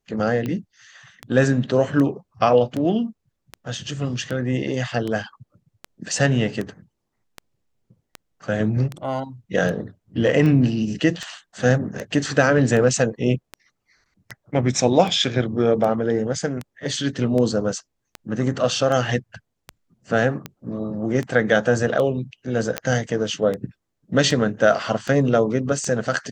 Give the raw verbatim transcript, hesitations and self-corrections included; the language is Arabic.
الاجتماعيه دي، لازم تروح له على طول عشان تشوف المشكله دي ايه حلها في ثانيه كده. فاهمني؟ اه. يعني لان الكتف، فاهم، الكتف ده عامل زي مثلا ايه، ما بيتصلحش غير ب- بعمليه. مثلا قشره الموزه مثلا، لما تيجي تقشرها حته، فاهم، وجيت رجعتها زي الاول، لزقتها كده شويه، ماشي، ما انت حرفيا لو جيت بس نفخت